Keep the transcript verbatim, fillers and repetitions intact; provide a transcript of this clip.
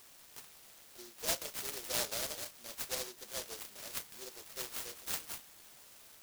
The atmosphere is all laminate, and that's why we can have those nice, beautiful curved surfaces.